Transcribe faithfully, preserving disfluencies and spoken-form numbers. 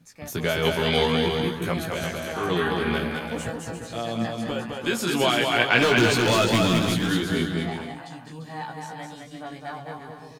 It's the guy over more who comes back earlier than that. Um, but this is why I, I know there's a lot of people who disagree with me.